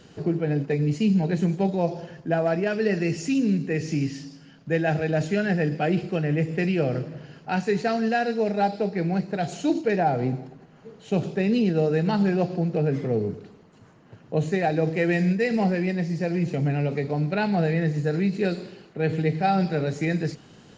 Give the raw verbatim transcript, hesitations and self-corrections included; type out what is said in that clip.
Disculpen el tecnicismo, que es un poco la variable de síntesis de las relaciones del país con el exterior, hace ya un largo rato que muestra superávit sostenido de más de dos puntos del producto. O sea, lo que vendemos de bienes y servicios menos lo que compramos de bienes y servicios reflejado entre residentes